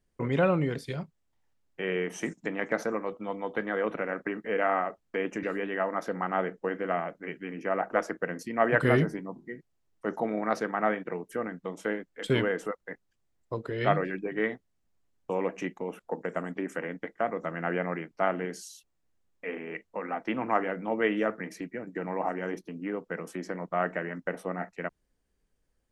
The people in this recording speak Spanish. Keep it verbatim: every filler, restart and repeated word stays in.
Pero mira la universidad. Eh, sí, tenía que hacerlo, no, no, no tenía de otra. Era, el prim- era, de hecho, yo había llegado una semana después de, la, de, de iniciar las clases, pero en sí no había Ok, clases, sino que fue como una semana de introducción, entonces sí, estuve de suerte. ok, Claro, yo llegué, todos los chicos completamente diferentes, claro, también habían orientales, eh, o latinos no había, no veía al principio, yo no los había distinguido, pero sí se notaba que habían personas que eran